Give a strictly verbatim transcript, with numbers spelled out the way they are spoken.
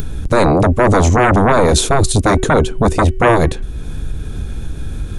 Then the brothers rode away as fast as they could with his bride.